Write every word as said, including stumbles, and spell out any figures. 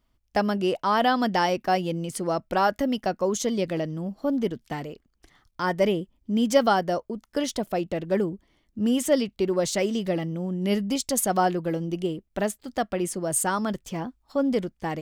ತಮಗೆ ಆರಾಮದಾಯಕ ಎನ್ನಿಸುವ ಪ್ರಾಥಮಿಕ ಕೌಶಲ್ಯಗಳನ್ನು ಹೊಂದಿರುತ್ತಾರೆ, ಆದರೆ ನಿಜವಾದ ಉತ್ಕೃಷ್ಟ ಫೈಟರ್‌ಗಳು ಮೀಸಲಿಟ್ಟಿರುವ ಶೈಲಿಗಳನ್ನು ನಿರ್ದಿಷ್ಟ ಸವಾಲುಗಳೊಂದಿಗೆ ಪ್ರಸ್ತುತಪಡಿಸುವ ಸಾಮರ್ಥ್ಯ ಹೊಂದಿರುತ್ತಾರೆ.